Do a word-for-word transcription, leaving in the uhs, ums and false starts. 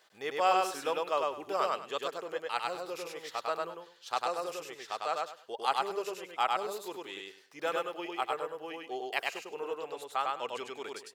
নেপাল, শ্রীলঙ্কা ও ভুটান যথাক্রমে আঠাশ দশমিক সাতান্ন, সাতাশ দশমিক সাতাশ ও আঠারো দশমিক আঠারো স্কোর পেয়ে তিরানব্বই, আটানব্বই ও একশো পনেরোতম স্থান অর্জন করেছে।